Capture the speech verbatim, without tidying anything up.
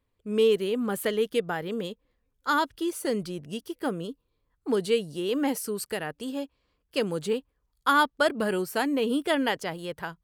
میرے مسئلے کے بارے میں آپ کی سنجیدگی کی کمی مجھے یہ محسوس کراتی ہے کہ مجھے آپ پر بھروسہ نہیں کرنا چاہیے تھا۔